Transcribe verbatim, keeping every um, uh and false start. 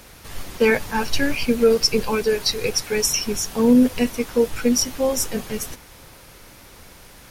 Thereafter he wrote in order to express his own ethical principles and aesthetics.